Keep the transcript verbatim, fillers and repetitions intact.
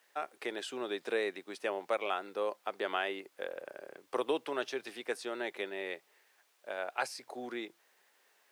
che nessuno dei tre di cui stiamo parlando abbia mai eh, prodotto una certificazione che ne eh, assicuri